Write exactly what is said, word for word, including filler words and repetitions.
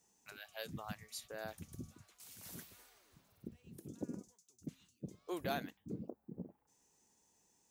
And the headliner's back. Oh, diamond.